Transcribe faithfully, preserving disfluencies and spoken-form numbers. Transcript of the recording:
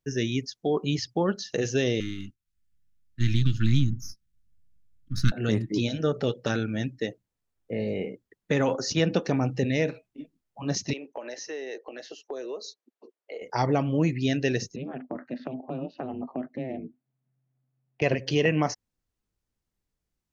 es de eSport, eSports es de, de League of Legends. O sea, lo sí, entiendo sí. totalmente. Eh, pero siento que mantener un stream con ese con esos juegos eh, habla muy bien del streamer, porque son juegos a lo mejor que, que requieren más